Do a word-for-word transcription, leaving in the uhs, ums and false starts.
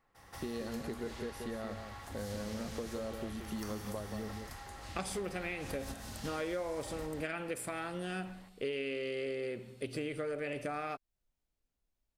che anche per te sia eh, una cosa positiva, sbaglio? Assolutamente, no, io sono un grande fan e, e ti dico la verità,